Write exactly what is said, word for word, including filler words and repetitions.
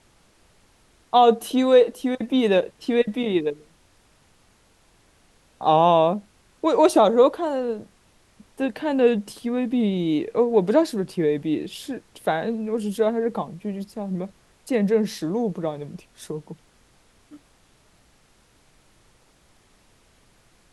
哦，T V T V B 的 T V B 里的。哦，我我小时候看的看的 T V B，呃，我不知道是不是 T V B，是反正我只知道它是港剧，就叫什么《见证实录》，不知道你有没有听说过？